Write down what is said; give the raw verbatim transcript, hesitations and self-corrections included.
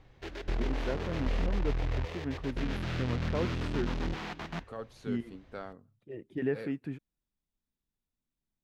Exatamente. O nome do aplicativo, inclusive, se chama Couchsurfing. Couchsurfing, tá. Que, que ele é, é feito